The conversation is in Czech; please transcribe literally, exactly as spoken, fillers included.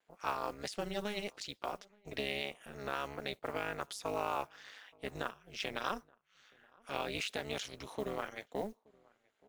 A my jsme měli případ, kdy nám nejprve napsala jedna žena, již téměř v důchodovém věku,